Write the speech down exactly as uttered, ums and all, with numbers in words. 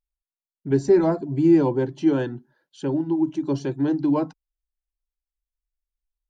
Bezeroak bideo bertsioen segundo gutxiko segmentu bat